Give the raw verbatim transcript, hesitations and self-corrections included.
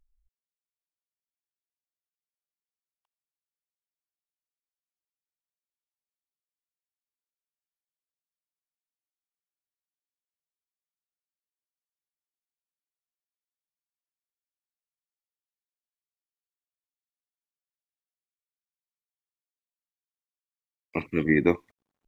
Ho capito.